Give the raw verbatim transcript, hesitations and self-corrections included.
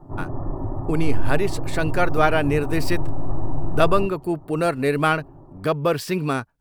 उनी हरिश शङ्करद्वारा निर्देशित दबङ्गको पुनर्निर्माण गब्बर सिंहमा